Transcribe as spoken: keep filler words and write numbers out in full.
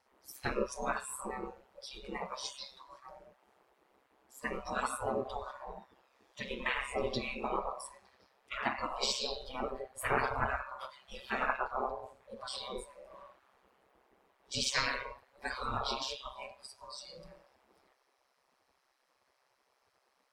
Sam własnym dziwnego światła. Sam własnym duchem, czyli bez niczyjej pomocy. Tylko wysiłkiem samych Polaków, ich walką i poświęceniem. Dzisiaj wychodzisz po wieku spoczynku.